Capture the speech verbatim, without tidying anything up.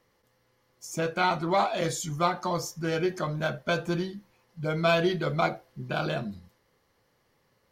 Cet endroit est souvent considéré comme la patrie de Marie de Magdalène.